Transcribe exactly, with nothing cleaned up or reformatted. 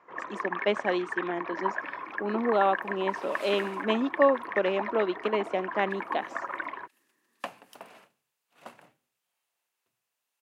y son pesadísimas, entonces uno jugaba con eso. En México, por ejemplo, vi que le decían canicas.